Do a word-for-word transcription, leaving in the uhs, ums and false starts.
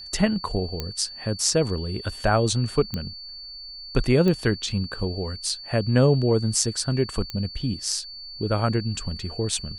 Ten cohorts had severally a thousand footmen, but the other thirteen cohorts had no more than six hundred footmen apiece, with a hundred and twenty horsemen.